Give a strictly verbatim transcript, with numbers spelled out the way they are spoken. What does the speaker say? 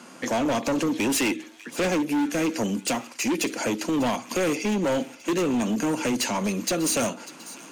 講話當中表示，佢係預計同習主席係通話，佢係希望佢哋能夠係查明真相。